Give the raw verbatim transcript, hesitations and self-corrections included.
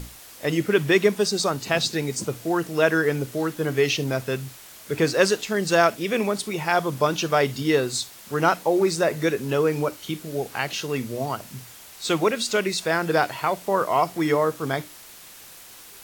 and you put a big emphasis on testing. It's the fourth letter in the fourth innovation method, because as it turns out, even once we have a bunch of ideas, we're not always that good at knowing what people will actually want. So what have studies found about how far off we are from act-